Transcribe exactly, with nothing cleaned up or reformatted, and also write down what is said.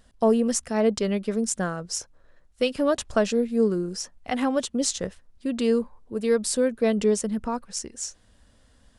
Oh, you misguided dinner-giving snobs. Think how much pleasure you lose, and how much mischief you do with your absurd grandeurs and hypocrisies.